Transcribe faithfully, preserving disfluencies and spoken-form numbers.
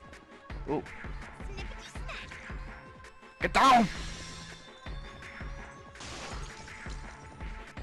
Oh. Get down!